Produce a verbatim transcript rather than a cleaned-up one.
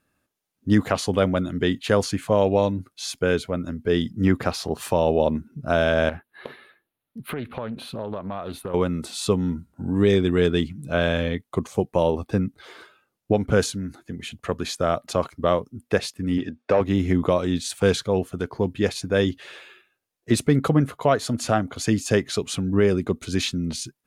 Newcastle then went and beat Chelsea four one. Spurs went and beat Newcastle four one. Uh, three points, all that matters, though, and some really, really uh, good football. I think one person I think we should probably start talking about, Destiny Doggy, who got his first goal for the club yesterday. It's been coming for quite some time because he takes up some really good positions